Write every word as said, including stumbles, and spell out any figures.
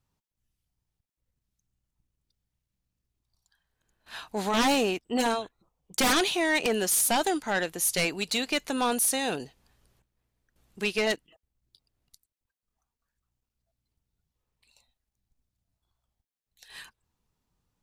Right. Now, down here in the southern part of the state, we do get the monsoon. We get,